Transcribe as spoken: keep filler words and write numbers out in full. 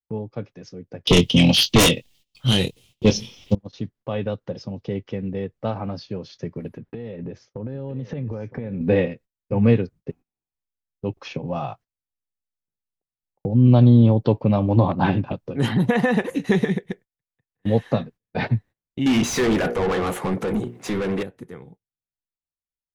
をかけてそういった経験をして、はい。で、その失敗だったり、その経験で得た話をしてくれてて、で、それをにせんごひゃくえんで読めるって読書は、こんなにお得なものはないなと思ったんですね。いい趣味だと思います、本当に。自分でやってても。